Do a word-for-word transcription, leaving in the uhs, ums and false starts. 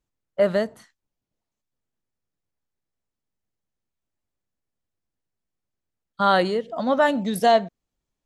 Evet. Hayır ama ben güzel.